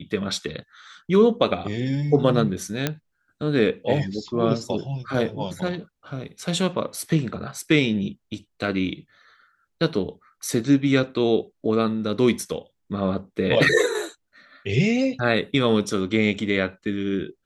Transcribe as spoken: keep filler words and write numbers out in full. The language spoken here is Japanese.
言ってまして、ヨーロッパが本場なんでええすね。なので、えあ、ー僕は、そうですか。そう、はいはいはい、僕はいはい。さい、はい、最初はやっぱスペインかな。スペインに行ったり、あと、セルビアとオランダ、ドイツと回って、はい。ええはい、今もちょっと現役でやってる